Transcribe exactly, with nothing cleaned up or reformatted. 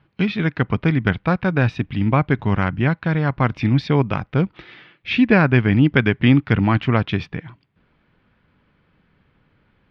își recăpătă libertatea de a se plimba pe corabia care i-a aparținuse odată și de a deveni pe deplin cârmaciul acesteia.